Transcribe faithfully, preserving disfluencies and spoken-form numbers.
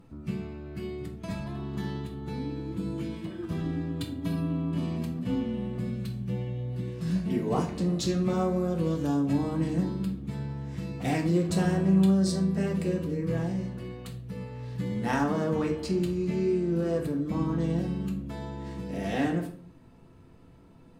You walked into my world without warning, and your timing was impeccably right. Now I wake to you every morning, and